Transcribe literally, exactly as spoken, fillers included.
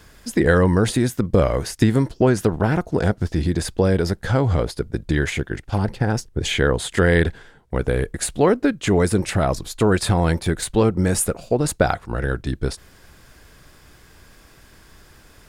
As the arrow, Mercy is the bow, Steve employs the radical empathy he displayed as a co-host of the Dear Sugars podcast with Cheryl Strayed, where they explored the joys and trials of storytelling to explode myths that hold us back from writing our deepest